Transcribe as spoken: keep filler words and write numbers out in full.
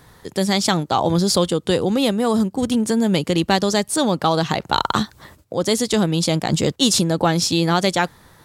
登山向导，我们是搜救队，我们也没有很固定，真的每个礼拜都在这么高的海拔。我这次就很明显感觉疫情的关系，然后再加